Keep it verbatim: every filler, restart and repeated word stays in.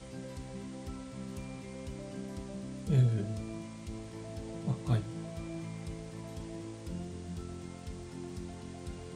ええ。あ、はい。